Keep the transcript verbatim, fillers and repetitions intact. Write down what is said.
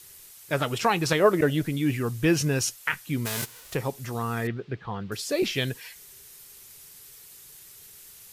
As I was trying to say earlier, you can use your business acumen to help drive the conversation.